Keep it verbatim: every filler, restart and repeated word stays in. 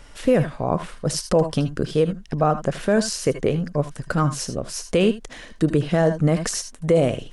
Virchow was talking to him about the first sitting of the Council of State to be held next day.